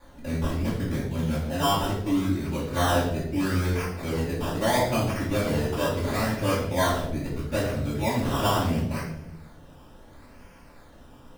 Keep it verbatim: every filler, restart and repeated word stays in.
and significant when the philosophy is what drives the theory. So it, it all comes together. It's like the science of philosophy, the professions, as long as it's on